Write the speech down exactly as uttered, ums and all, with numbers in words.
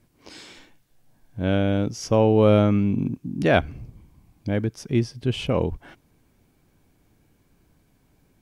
Uh, so um, yeah, maybe it's easy to show.